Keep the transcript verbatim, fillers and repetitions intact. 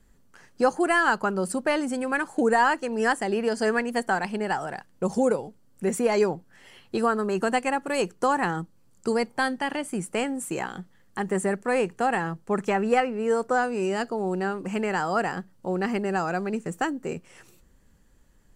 Yo juraba, cuando supe del diseño humano, juraba que me iba a salir yo soy manifestadora generadora. Lo juro, decía yo. Y cuando me di cuenta que era proyectora, tuve tanta resistencia ante ser proyectora, porque había vivido toda mi vida como una generadora o una generadora manifestante.